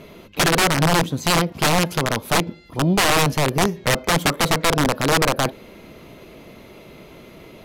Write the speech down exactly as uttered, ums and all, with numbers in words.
கிட்டத்தட்ட ஒரு அஞ்சு நிமிஷம் சீன் கிளைமேக்ஸ்ல வர ஃபைட் ரொம்ப ஆலன்ஸா இருக்கு. ரத்தம் சொட்ட சொட்ட இருந்த கலைவர காட்சி